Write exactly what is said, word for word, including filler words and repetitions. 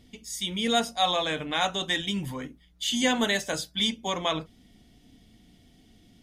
Similas al la lernado de lingvoj, ĉiam restas pli por mal